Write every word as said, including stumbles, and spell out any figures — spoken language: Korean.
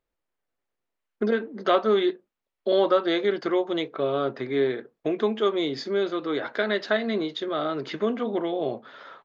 근데 나도 이- 어 나도 얘기를 들어보니까 되게 공통점이 있으면서도 약간의 차이는 있지만 기본적으로